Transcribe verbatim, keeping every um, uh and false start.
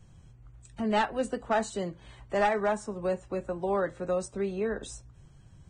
And that was the question that I wrestled with with the Lord for those three years.